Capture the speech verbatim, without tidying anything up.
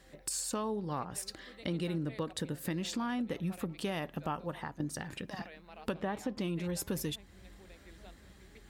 so lost in getting the book to the finish line that you forget about what happens after that. But that's a dangerous position.